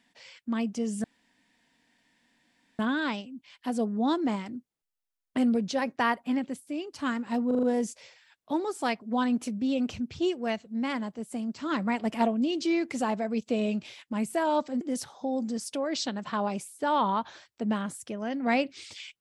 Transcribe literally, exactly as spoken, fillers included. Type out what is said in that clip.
my design as a woman and reject that. And at the same time, I was almost like wanting to be and compete with men at the same time, right? Like, I don't need you because I have everything myself. And this whole distortion of how I saw the masculine, right?